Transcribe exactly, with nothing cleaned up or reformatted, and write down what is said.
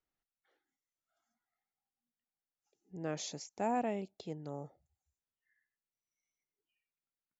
наше старое кино